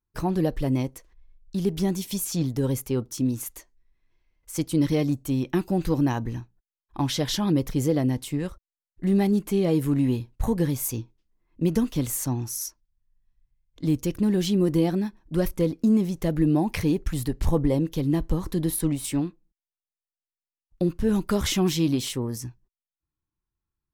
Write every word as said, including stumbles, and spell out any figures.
Cran de la planète, il est bien difficile de rester optimiste. C'est une réalité incontournable. En cherchant à maîtriser la nature, l'humanité a évolué, progressé. Mais dans quel sens ? Les technologies modernes doivent-elles inévitablement créer plus de problèmes qu'elles n'apportent de solutions ? On peut encore changer les choses.